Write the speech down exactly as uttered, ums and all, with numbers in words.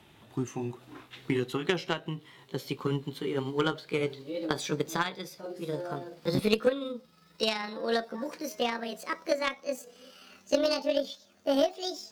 Prüfung wieder zurückerstatten, dass die Kunden zu ihrem Urlaubsgeld, was schon bezahlt ist, wiederkommen. Also für die Kunden, deren Urlaub gebucht ist, der aber jetzt abgesagt ist, sind wir natürlich behilflich,